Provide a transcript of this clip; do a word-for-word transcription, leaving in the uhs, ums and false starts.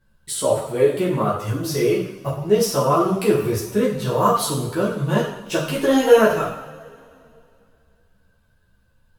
Software के माध्यम से अपने सवालों के विस्तृत जवाब सुनकर मैं चकित रह गया था।